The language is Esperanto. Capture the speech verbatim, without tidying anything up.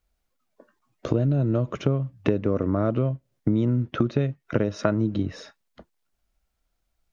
Plena nokto de dormado min tute resanigis.